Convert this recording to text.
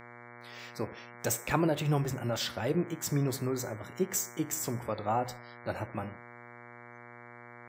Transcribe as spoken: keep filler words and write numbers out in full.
So, das kann man natürlich noch ein bisschen anders schreiben. X minus null ist einfach x, x zum Quadrat, dann hat man